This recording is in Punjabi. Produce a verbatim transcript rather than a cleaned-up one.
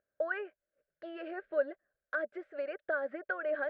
ਓਏ! ਕੀ ਇਹ ਫੁੱਲ ਅੱਜ ਸਵੇਰੇ ਤਾਜ਼ੇ ਤੋੜੇ ਹਨ?